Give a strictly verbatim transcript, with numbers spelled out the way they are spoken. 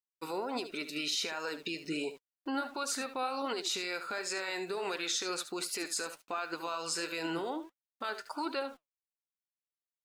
Вонь не предвещала беды. Но после полуночи хозяин дома решил спуститься в подвал за вином, откуда